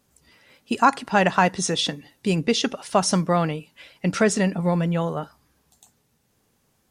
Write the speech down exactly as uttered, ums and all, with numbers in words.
He occupied a high position, being Bishop of Fossombrone and President of Romagnola.